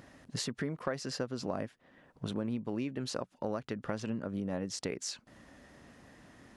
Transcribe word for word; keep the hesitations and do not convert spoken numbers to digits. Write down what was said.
The supreme crisis of his life was when he believed himself elected President of the United States.